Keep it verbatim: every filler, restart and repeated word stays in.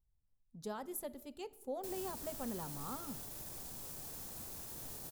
ஜாதி certificate ஃபோன்லயே apply பண்ணலாமா?